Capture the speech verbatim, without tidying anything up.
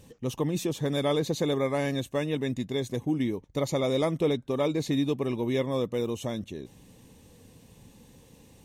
Los comicios generales se celebrarán en España el veintitrés de julio, tras el adelanto electoral decidido por el gobierno de Pedro Sánchez.